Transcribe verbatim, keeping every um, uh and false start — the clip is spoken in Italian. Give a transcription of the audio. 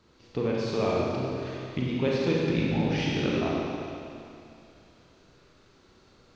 verso l'alto, quindi questo è il primo a uscire dall'acqua.